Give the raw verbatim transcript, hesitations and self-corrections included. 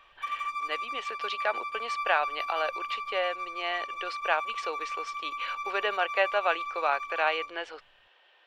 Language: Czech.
Nevím, jestli to říkám úplně správně, ale určitě mě do správných souvislostí uvede Markéta Valíková, která je dnes